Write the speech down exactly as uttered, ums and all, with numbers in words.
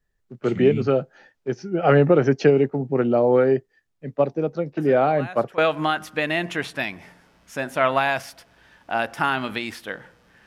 súper bien, o Sí. sea, es, a mí me parece chévere como por el lado de, en parte la The tranquilidad, en last parte... twelve months been interesting since our last uh, time of Easter.